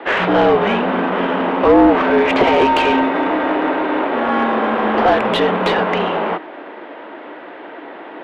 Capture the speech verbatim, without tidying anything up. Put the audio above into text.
flowing, overtaking, plunge into me.